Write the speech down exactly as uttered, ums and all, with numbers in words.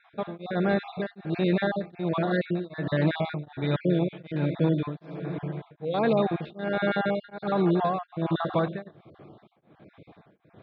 مريم البينات وأيدناه بروح القدس ولو شاء الله لقتل